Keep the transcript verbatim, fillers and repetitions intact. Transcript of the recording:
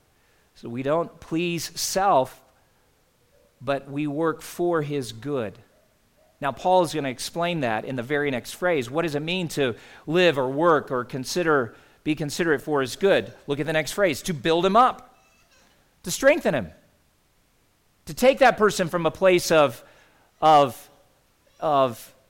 So we don't please self, but we work for his good. Now, Paul is going to explain that in the very next phrase. What does it mean to live or work or consider, be considerate for his good? Look at the next phrase. To build him up, to strengthen him, to take that person from a place of, of, of